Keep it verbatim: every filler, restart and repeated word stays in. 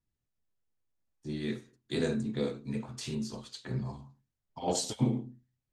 Die elendige Nikotinsucht, genau. Rauchst du?